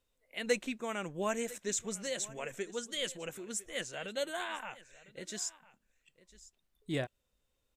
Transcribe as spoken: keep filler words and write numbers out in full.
And they keep going on, what if this was this? What if it was this? What if it was this? Da, da, da, da. It just... Yeah.